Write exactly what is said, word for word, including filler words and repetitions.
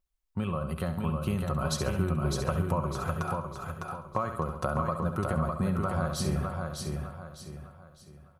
Milloin ikään kuin kiintonaisia hyllyjä tai portaita. Paikoittain ovat ne pykemät niin vähäisiä,